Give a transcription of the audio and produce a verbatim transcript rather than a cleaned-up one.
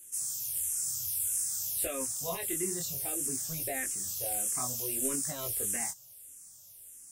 So we'll have to do this in probably three batches, uh, probably one pound per batch.